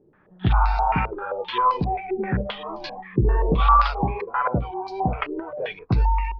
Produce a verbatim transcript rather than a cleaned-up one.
I love your nigga. Take it to me.